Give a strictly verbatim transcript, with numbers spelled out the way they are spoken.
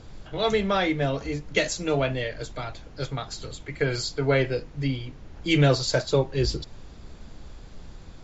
Well, I mean, my email is, gets nowhere near as bad as Matt's does, because the way that the emails are set up is